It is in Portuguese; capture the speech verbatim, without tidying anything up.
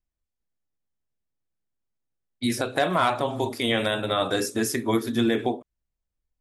Isso até mata um pouquinho, né, do- desse, desse gosto de ler por